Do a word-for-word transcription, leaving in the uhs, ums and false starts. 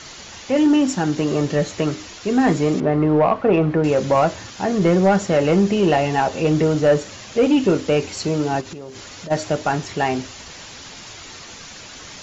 Tell me something interesting. Imagine when you walked into a bar and there was a lengthy line of individuals ready to take swing at you. That's the punchline.